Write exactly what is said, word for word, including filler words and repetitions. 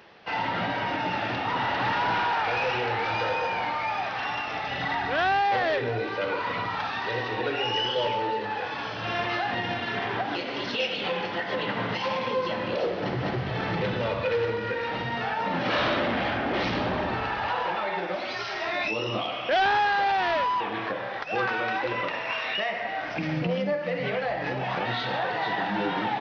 ஒரு நாள்